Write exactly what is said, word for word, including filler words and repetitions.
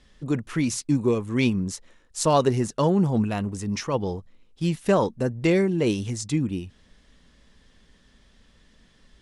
good priest Ugo of Reims saw that his own homeland was in trouble, he felt that there lay his duty.